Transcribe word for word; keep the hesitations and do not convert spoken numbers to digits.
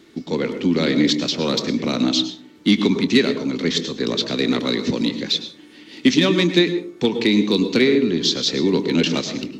su cobertura en estas horas tempranas y compitiera con el resto de las cadenas radiofónicas. Y finalmente, porque encontré, les aseguro que no es fácil,